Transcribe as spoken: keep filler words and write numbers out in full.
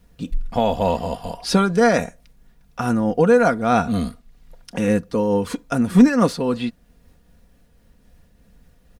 はあはあはあ、それであの俺らが、うん、えーと、あの船の掃除